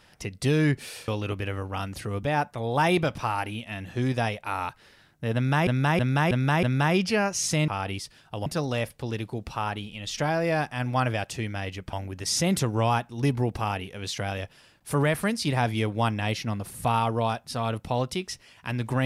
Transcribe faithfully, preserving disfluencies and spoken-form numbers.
to do. A little bit of a run through about the Labor Party and who they are. They're the, ma the, ma the, ma the, ma the major centre parties along to left political party in Australia, and one of our two major pong with the centre-right Liberal Party of Australia. For reference, you'd have your One Nation on the far right side of politics and the Green